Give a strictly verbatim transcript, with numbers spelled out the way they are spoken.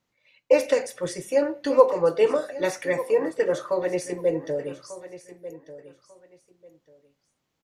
Esta exposición tuvo como tema las creaciones de los jóvenes inventores.